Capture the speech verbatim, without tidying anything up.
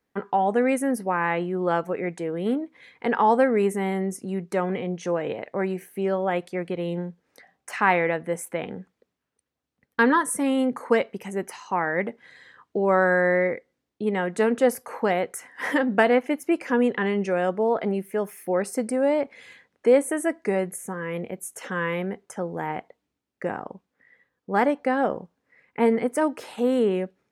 on all the reasons why you love what you're doing and all the reasons you don't enjoy it or you feel like you're getting tired of this thing. I'm not saying quit because it's hard or, you know, don't just quit, but if it's becoming unenjoyable and you feel forced to do it, this is a good sign. It's time to let go. Let it go. And it's okay